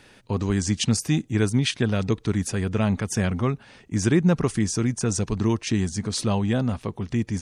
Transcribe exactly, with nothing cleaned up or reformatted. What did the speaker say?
O dvojezičnosti je razmišljala doktorica Jadranka Cergol, izredna profesorica za področje jezikoslovja na Fakulteti